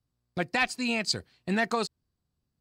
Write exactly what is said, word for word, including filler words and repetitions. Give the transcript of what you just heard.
Like, that's the answer. And that goes